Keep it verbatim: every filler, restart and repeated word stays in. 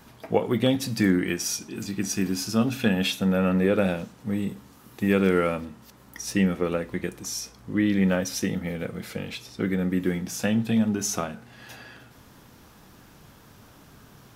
what we're going to do is, as you can see, this is unfinished, and then on the other hand, we, the other um, seam of our leg, we get this really nice seam here that we finished. So we're going to be doing the same thing on this side.